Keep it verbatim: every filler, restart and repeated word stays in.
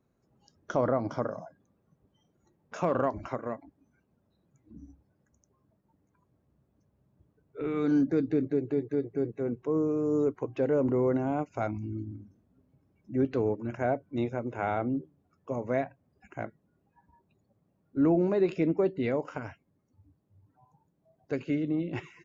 เข้าร่องเข้ารอยเข้าร่องเข้าร่องตื่นตื่นตื่นตื่นตื่นตื่นตื่นตื่นปื๊ดผมจะเริ่มดูนะฝั่ง YouTube นะครับมีคำถามก็แวะนะครับลุงไม่ได้กินก๋วยเตี๋ยวค่ะตะกี้นี้